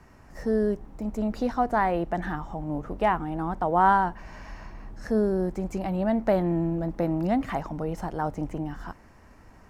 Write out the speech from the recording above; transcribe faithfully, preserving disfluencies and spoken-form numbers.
คือจริงๆพี่เข้าใจปัญหาของหนูทุกอย่างเลยเนาะแต่ว่าคือจริงๆอันนี้มันเป็นมันเป็นเงื่อนไขของบริษัทเราจริงๆอะค่ะ